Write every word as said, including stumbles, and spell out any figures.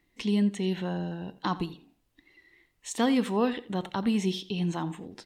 cliënt even Abby. Stel je voor dat Abby zich eenzaam voelt.